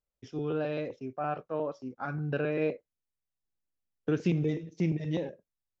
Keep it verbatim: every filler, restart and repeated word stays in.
Sule, si Parto, si Andre, terus sinden sindennya